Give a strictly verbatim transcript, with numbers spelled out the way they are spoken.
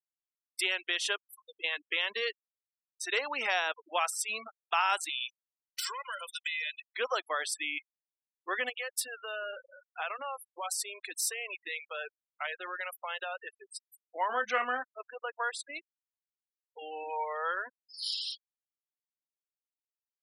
Dan Bishop from the band Bandit. Today we have Wasim Bazi, drummer of the band Good Luck Varsity. We're going to get to the, I don't know if Wasim could say anything, but either we're going to find out if it's former drummer of Good Luck Varsity, or